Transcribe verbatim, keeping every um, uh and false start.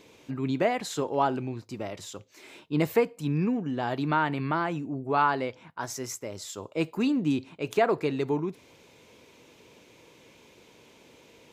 L'universo o al multiverso. In effetti nulla rimane mai uguale a se stesso e quindi è chiaro che l'evolu